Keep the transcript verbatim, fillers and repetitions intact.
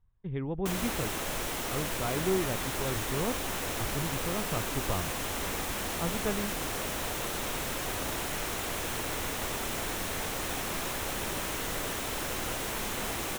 হেৰুৱাব নিবিচাৰোঁ আৰু কাইলৈ ৰাতিপুৱাৰ ভিতৰত আপুনি বিচৰা ফ্লাস্কটো পাম। আজিকালি